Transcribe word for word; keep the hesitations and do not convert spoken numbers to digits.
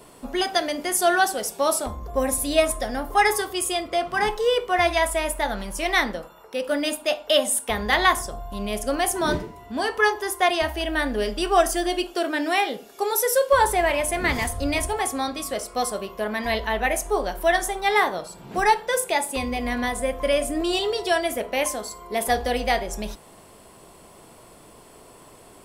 completamente solo a su esposo. Por si esto no fuera suficiente, por aquí y por allá se ha estado mencionando que con este escandalazo, Inés Gómez Mont muy pronto estaría firmando el divorcio de Víctor Manuel. Como se supo hace varias semanas, Inés Gómez Mont y su esposo Víctor Manuel Álvarez Puga fueron señalados por actos que ascienden a más de tres mil millones de pesos. Las autoridades mexicanas